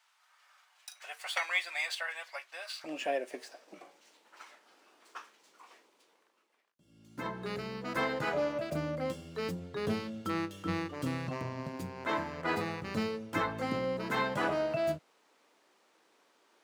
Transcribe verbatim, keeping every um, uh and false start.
But if for some reason they start up like this, I'm going to show you how to fix that.